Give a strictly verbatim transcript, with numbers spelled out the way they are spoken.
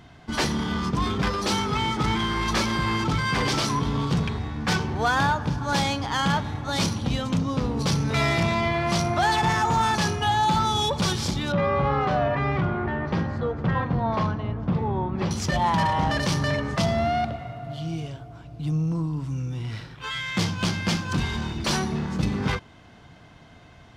Wild thing, I think you move me, but I wanna know for sure. So come on and hold me tight. Yeah, you move me.